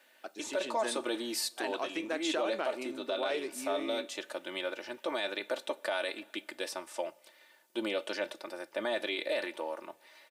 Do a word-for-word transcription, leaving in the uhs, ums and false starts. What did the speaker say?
Il percorso previsto dell'individuo è partito dalla Insal, circa duemilatrecento metri, per toccare il Pic des Enfants, duemilaottocentottantasette metri, e il ritorno.